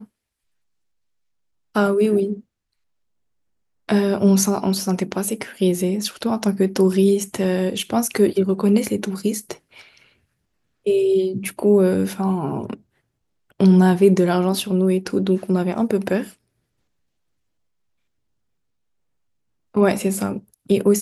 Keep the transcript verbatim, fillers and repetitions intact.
Ah oui, oui. Euh, on sent, on se sentait pas sécurisé, surtout en tant que touriste. Euh, je pense qu'ils reconnaissent les touristes. Et du coup, euh, enfin, on avait de l'argent sur nous et tout, donc on avait un peu peur. Ouais, c'est ça. Et aussi,